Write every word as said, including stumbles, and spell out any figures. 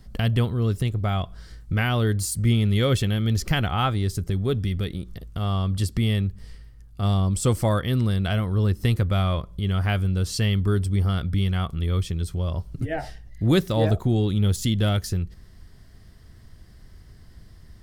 I don't really think about mallards being in the ocean. I mean, it's kind of obvious that they would be, but um, just being um, so far inland, I don't really think about, you know, having the same birds we hunt being out in the ocean as well. Yeah. With all yeah. the cool, you know, sea ducks and